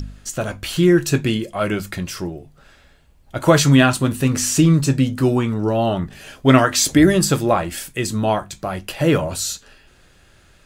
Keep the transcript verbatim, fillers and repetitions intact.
that appear to be out of control. A question we ask when things seem to be going wrong, when our experience of life is marked by chaos